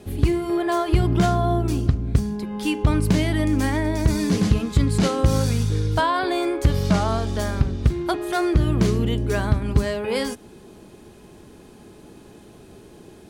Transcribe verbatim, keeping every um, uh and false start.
You and all your glory to keep on spitting, man, the ancient story, falling to fall down, up from the rooted ground. Where is